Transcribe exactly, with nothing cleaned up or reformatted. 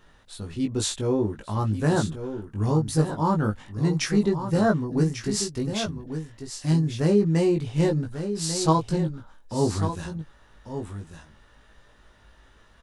So he bestowed on them robes of honor and entreated them with distinction, and they made him sultan over them.